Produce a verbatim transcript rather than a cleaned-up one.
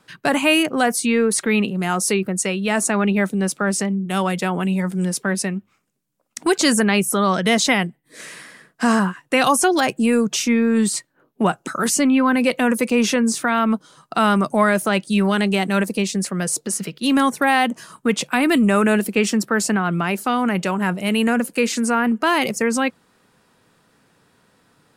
But Hey lets you screen emails. So you can say, yes, I want to hear from this person. No, I don't want to hear from this person, which is a nice little addition. Ah, they also let you choose what person you want to get notifications from, um, or if like you want to get notifications from a specific email thread, which I am a no notifications person on my phone. I don't have any notifications on, but if there's like